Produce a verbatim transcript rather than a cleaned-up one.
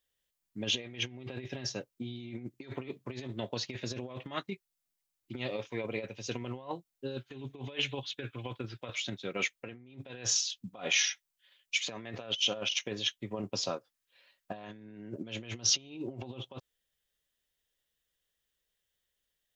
mas é mesmo muita diferença. E eu, por, por exemplo, não conseguia fazer o automático, tinha, fui obrigado a fazer o manual, uh, pelo que eu vejo vou receber por volta de quatrocentos euros. Para mim parece baixo, especialmente às, às despesas que tive o ano passado. Um, mas mesmo assim, um valor de